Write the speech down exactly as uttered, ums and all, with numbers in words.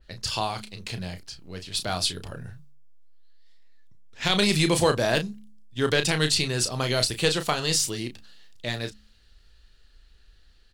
and talk and connect with your spouse or your partner. How many of you before bed, your bedtime routine is, oh my gosh, the kids are finally asleep and it's